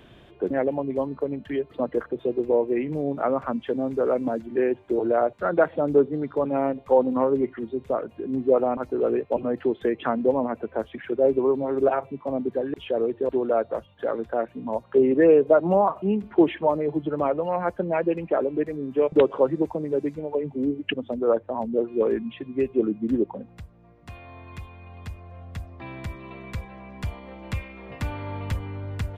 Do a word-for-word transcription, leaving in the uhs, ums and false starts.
الان ما نگاه میکنیم توی قسمت اقتصاد واقعیمون الان همچنان دارن مجلس، دولت دارن دست اندازی میکنن، قانون‌ها رو یک روزه میذارن، حتی برای قانون‌های توسعه چندم هم حتی تصویب شده رو دوباره ما رو لغو میکنن به دلیل شرایط دولت و شرایط تحریم‌ها غیره. و ما این پشتوانه حضور مردم رو حتی نداریم که الان بریم اونجا دادخواهی بکنیم و بگیم آقا این حقوقی که مثلا در سهامدار ضایع میشه دیگه جلوگیری بکنیم.